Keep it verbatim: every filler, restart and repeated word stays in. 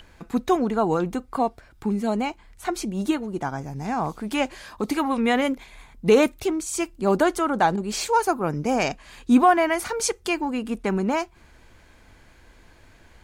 보통 우리가 월드컵 본선에 삼십이 개국이 나가잖아요. 그게 어떻게 보면은 네 팀씩 여덟 조로 나누기 쉬워서 그런데 이번에는 삼십 개국이기 때문에